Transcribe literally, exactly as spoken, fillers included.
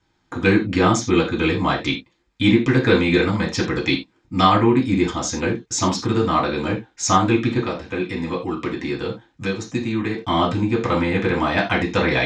കൾ ഗ്യാസ് വിളക്കുകളെ മാറ്റി. ഇരിപ്പിട ക്രമീകരണം മെച്ചപ്പെടുത്തി. നാടോടി ഇതിഹാസങ്ങൾ, സംസ്കൃത നാടകങ്ങൾ, സാങ്കല്പിക കഥകൾ എന്നിവ ഉൾപ്പെടുത്തിയത് വ്യവസ്ഥിതിയുടെ ആധുനിക പ്രമേയപരമായ അടിത്തറയായി.